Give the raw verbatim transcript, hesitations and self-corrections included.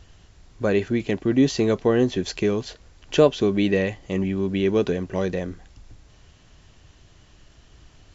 But if we can produce Singaporeans with skills, jobs will be there and we will be able to employ them.